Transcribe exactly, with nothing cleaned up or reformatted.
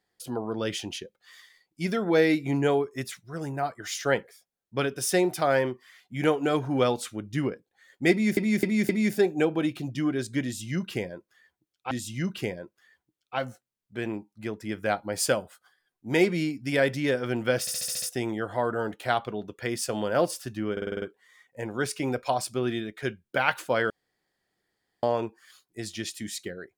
customer relationship. Either way, you know, it's really not your strength, but at the same time, you don't know who else would do it. Maybe you, maybe you, maybe you, maybe you think nobody can do it as good as you can, as you can. I've been guilty of that myself. Maybe the idea of investing your hard-earned capital to pay someone else to do it and risking the possibility that it could backfire on is just too scary.